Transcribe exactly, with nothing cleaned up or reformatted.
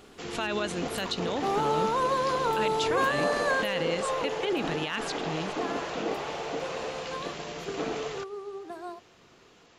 If I wasn't such an old fellow, I'd try. That is, if anybody asked me.